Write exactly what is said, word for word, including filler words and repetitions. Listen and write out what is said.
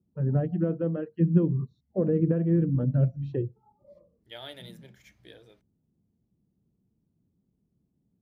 Hani belki biraz daha merkezde oluruz. Oraya gider gelirim ben tarzı bir şey. Ya aynen, İzmir küçük bir yer zaten.